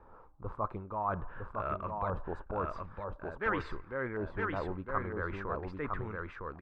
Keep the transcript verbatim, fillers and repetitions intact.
the fucking god, the fucking uh, of Barstool Sports uh, of Barstool uh, very soon, very very soon. Uh, very that soon, will be coming very, very shortly. Stay tuned very shortly.